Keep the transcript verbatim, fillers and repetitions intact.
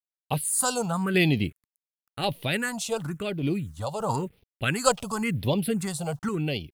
అస్సలు నమ్మలేనిది! ఆ ఫైనాన్షియల్ రికార్డులు ఎవరో పనిగట్టుకొని ధ్వంసం చేసినట్లు ఉన్నాయి!